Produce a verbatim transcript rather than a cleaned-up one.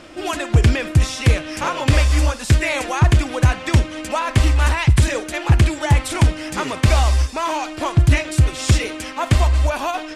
Wanted with Memphis, yeah. I'ma make you understand why I do what I do. Why I keep my hat tilt and my do-rag too. I'm a thug, my heart pump gangster shit. I fuck with her.